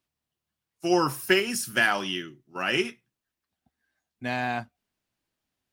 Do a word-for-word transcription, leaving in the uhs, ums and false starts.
for face value, right? Nah.